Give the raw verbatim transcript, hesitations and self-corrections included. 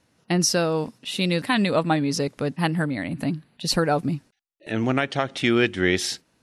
And so she knew, kind of knew of my music, but hadn't heard me or anything. Just heard of me. And when I talked to you, Idris,